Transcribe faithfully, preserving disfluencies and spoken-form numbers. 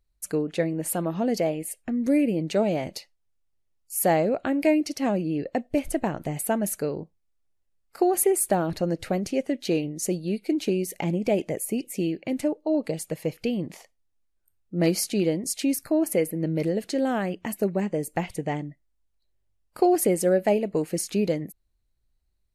school during the summer holidays and really enjoy it. So I'm going to tell you a bit about their summer school. Courses start on the twentieth of June, so you can choose any date that suits you until August the fifteenth. Most students choose courses in the middle of July as the weather's better then. Courses are available for students